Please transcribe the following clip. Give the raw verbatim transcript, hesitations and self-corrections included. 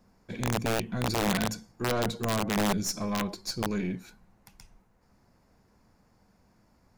In the Internet, Red Robin is allowed to live.